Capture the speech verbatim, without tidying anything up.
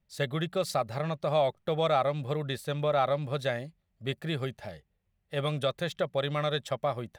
ସେଗୁଡ଼ିକ ସାଧାରଣତଃ ଅକ୍ଟୋବର ଆରମ୍ଭରୁ ଡିସେମ୍ବର ଆରମ୍ଭ ଯାଏଁ ବିକ୍ରି ହୋଇଥାଏ ଏବଂ ଯଥେଷ୍ଟ ପରିମାଣରେ ଛପା ହୋଇଥାଏ ।